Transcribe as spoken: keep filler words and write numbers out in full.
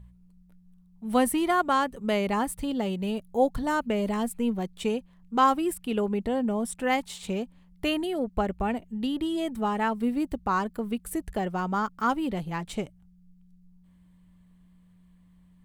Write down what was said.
વઝીરાબાદ બૈરાઝથી લઈને ઓખલા બૈરાઝની વચ્ચે બાવીસ કિલોમીટરનો સ્ટ્રેચ છે તેની ઉપર પણ ડીડીએ દ્વારા વિવિધ પાર્ક વિકસિત કરવામાં આવી રહ્યા છે.